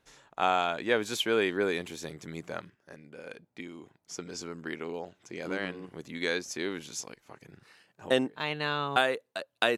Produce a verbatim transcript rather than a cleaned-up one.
uh, yeah, it was just really, really interesting to meet them and uh, do Submissive Unbreedable together, mm-hmm. and with you guys too. It was just like fucking. And I know. I, I I